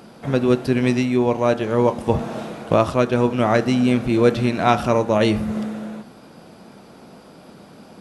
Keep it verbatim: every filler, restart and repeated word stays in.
أحمد والترمذي والراجع وقفه، وأخرجه ابن عدي في وجه آخر ضعيف.